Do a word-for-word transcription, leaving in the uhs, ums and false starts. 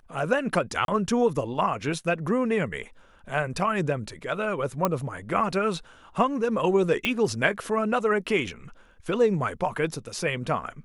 I then cut down two of the largest that grew near me, and tied them together with one of my garters, hung them over the eagle's neck for another occasion, filling my pockets at the same time.